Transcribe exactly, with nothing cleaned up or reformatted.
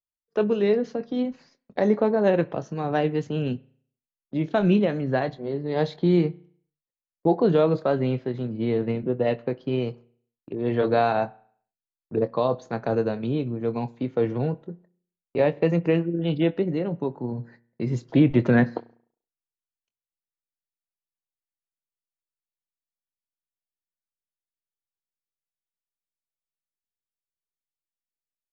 Tabuleiro, só que ali com a galera, passa uma vibe assim de família, amizade mesmo. Eu acho que poucos jogos fazem isso hoje em dia. Eu lembro da época que eu ia jogar Black Ops na casa do amigo, jogar um FIFA junto. E eu acho que as empresas hoje em dia perderam um pouco esse espírito, né?